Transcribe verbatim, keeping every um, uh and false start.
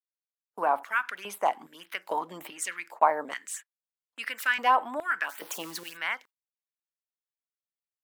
who have properties that meet the Golden Visa requirements. You can find out more about the teams we met